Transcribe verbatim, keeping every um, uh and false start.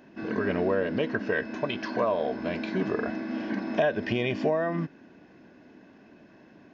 that we're going to wear at Maker Faire twenty twelve, Vancouver, at the P N E Forum.